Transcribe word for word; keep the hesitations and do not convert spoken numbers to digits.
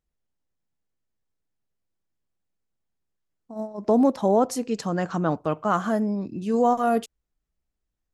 어, 너무 더워지기 전에 가면 어떨까? 한 유월